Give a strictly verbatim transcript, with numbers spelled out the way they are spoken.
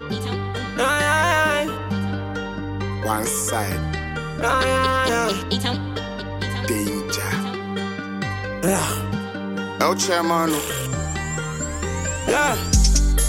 Aye, aye. One side. Aye, aye. Danger. Yeah. El Chairman. Yeah.